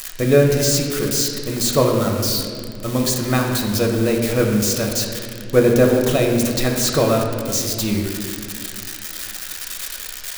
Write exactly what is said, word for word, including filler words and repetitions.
They learned his secrets in the Scholarmans, amongst the mountains over Lake Hermanstedt, where the devil claims the tenth scholar as his due.